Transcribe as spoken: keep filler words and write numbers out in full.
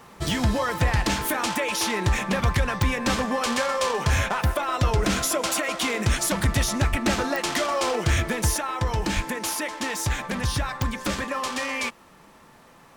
You were that foundation, never gonna be another one, no. I followed, so taken, so conditioned I could never let go. Then sorrow, then sickness, then the shock when you flip it on me.